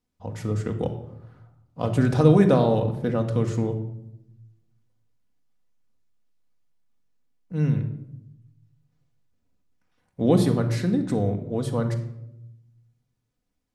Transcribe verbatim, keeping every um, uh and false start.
好吃的水果啊，就是它的味道非常特殊。嗯，我喜欢吃那种，我喜欢吃。